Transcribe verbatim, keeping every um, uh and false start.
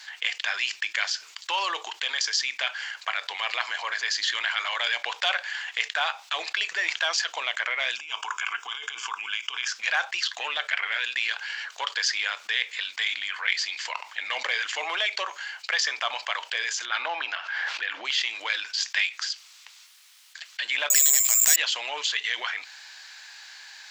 estadísticas, todo lo que usted necesita para tomar las mejores decisiones a la hora de apostar está a un clic de distancia con la Carrera del Día, porque recuerde que el Formulator es gratis con la Carrera del Día, cortesía del Daily Racing Form. En nombre del Formulator presentamos para ustedes la nómina del Wishing Well Stakes. Allí la tienen en pantalla, son once yeguas en